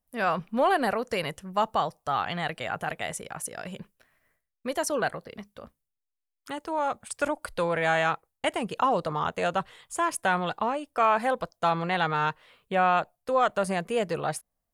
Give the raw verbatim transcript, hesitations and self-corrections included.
Joo, mulle ne rutiinit vapauttaa energiaa tärkeisiin asioihin. Mitä sulle rutiinit tuo? Ne tuo struktuuria ja etenkin automaatiota, säästää mulle aikaa, helpottaa mun elämää ja tuo tosiaan tietynlaista